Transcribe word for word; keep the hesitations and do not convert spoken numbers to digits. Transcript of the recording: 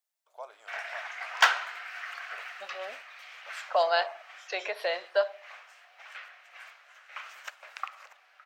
la quale io non faccio. Uh-huh. Come? Cioè, in che senso?